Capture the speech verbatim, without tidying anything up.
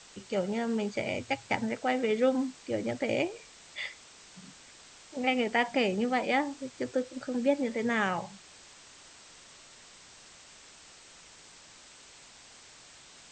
kiểu như mình sẽ chắc chắn sẽ quay về room kiểu như thế. Nghe người ta kể như vậy á, chứ tôi cũng không biết như thế nào.